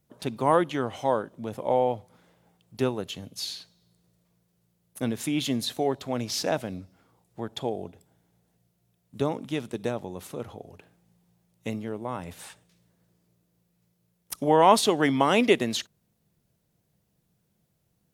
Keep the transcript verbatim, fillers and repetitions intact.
to guard your heart with all diligence. In Ephesians four twenty-seven, we're told, don't give the devil a foothold in your life. We're also reminded in Scripture